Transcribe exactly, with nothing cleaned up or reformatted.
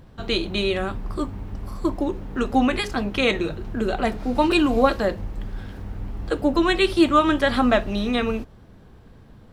ปกติดีนะคือคือกูหรือกูไม่ได้สังเกตหรือหรืออะไรกูก็ไม่รู้อะแต่แต่กูก็ไม่ได้คิดว่ามันจะทำแบบนี้ไงมึง